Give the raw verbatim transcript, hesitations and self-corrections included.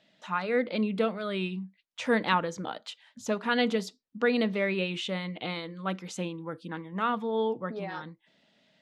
tired and you don't really churn out as much. So kind of just bringing a variation and, like you're saying, working on your novel, working yeah. on